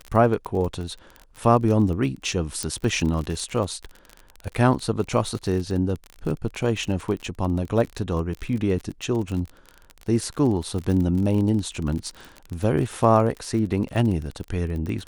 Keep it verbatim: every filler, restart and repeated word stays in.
private quarters, far beyond the reach of suspicion or distrust, accounts of atrocities in the perpetration of which upon neglected or repudiated children, these schools have been the main instruments, very far exceeding any that appear in these